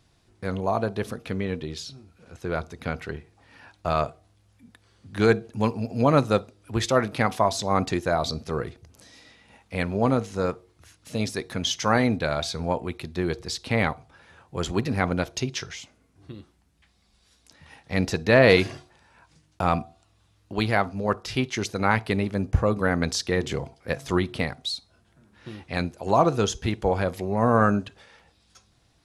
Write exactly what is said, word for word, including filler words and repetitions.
in a lot of different communities throughout the country. Uh, good, one of the, we started Camp Fossil in two thousand three, and one of the things that constrained us and what we could do at this camp was we didn't have enough teachers. Hmm. And today, um, we have more teachers than I can even program and schedule at three camps. Hmm. And a lot of those people have learned